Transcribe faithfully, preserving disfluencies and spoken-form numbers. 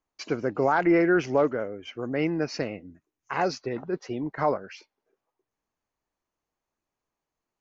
Most of the Gladiators logos remain the same, as did the team colors.